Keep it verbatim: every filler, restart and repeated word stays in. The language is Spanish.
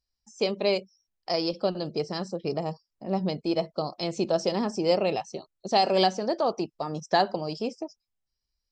siempre ahí es cuando empiezan a surgir las, las mentiras con, en situaciones así de relación. O sea, relación de todo tipo, amistad, como dijiste,